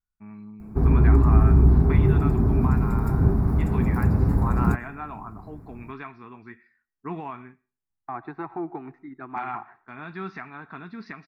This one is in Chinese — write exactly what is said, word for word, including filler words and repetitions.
嗯，怎么讲，很肥的那种动漫啊，一堆女孩子喜欢啊，那种很后宫的这样子的东西。如果啊，就是后宫系的漫画，啊，可能就想，可能就想